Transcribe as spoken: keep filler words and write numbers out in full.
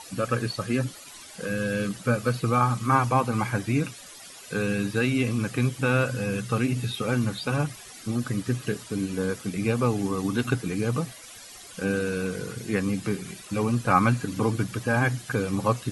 ده الرأي الصحيح. آه، ب- بس بع- مع بعض المحاذير، آه، زي إنك أنت آه، طريقة السؤال نفسها ممكن تفرق في ال- في الإجابة و- ودقة الإجابة. آه، يعني ب- لو أنت عملت البرومبت بتاعك آه، مغطي